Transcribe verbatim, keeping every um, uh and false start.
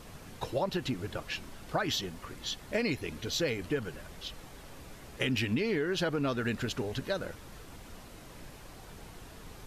Quantity reduction, price increase, anything to save dividends. Engineers have another interest altogether.